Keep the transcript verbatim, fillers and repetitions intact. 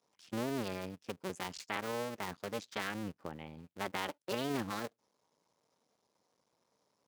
کنونیه که گذشته رو در خودش جمع میکنه و در عین حال